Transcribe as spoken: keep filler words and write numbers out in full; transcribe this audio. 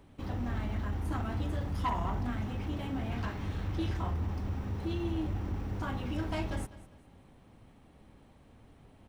กับนายนะคะสามารถที่จะขอนายให้พี่ได้ไหมคะพี่ขอพี่ตอนนี้พี่ก็ใกล้จะ